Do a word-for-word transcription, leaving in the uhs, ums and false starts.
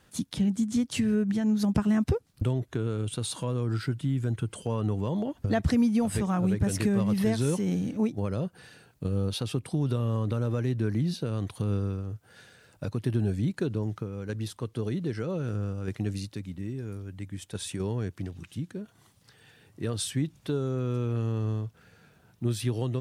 Didier, tu veux bien nous en parler un peu ? Donc, euh, ça sera le jeudi vingt-trois novembre. L'après-midi, on avec, fera, oui, parce que l'hiver, c'est... Oui. Voilà. Euh, ça se trouve dans, dans la vallée de Lise, entre, euh, à côté de Neuvic. Donc, euh, la biscotterie, déjà, euh, avec une visite guidée, euh, dégustation et puis une boutique. Et ensuite, euh, nous irons... Donc